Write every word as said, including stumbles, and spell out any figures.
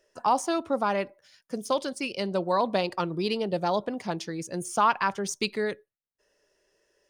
Also provided consultancy in the World Bank on reading and developing countries and sought after speaker